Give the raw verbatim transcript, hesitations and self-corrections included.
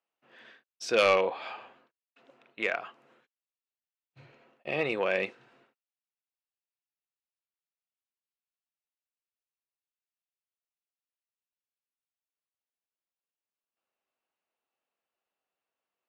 So, yeah. Anyway.